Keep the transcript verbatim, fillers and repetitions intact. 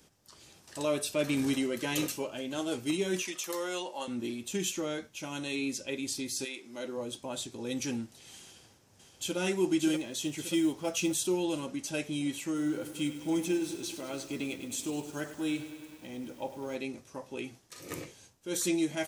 Hello, it's Fabian with you again for another video tutorial on the two-stroke Chinese eighty c c motorised bicycle engine. Today we'll be doing a centrifugal clutch install, and I'll be taking you through a few pointers as far as getting it installed correctly and operating properly. First thing you have